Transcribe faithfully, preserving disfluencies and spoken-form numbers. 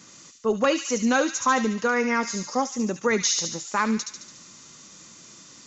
but wasted no time in going out and crossing the bridge to the sand.